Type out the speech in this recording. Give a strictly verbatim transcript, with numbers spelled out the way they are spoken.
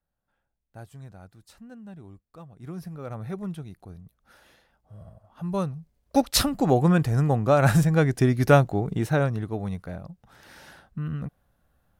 나중에 나도 찾는 날이 올까? 막 이런 생각을 한번 해본 적이 있거든요. 어, 한번 꾹 참고 먹으면 되는 건가? 라는 생각이 들기도 하고 이 사연 읽어보니까요. 음,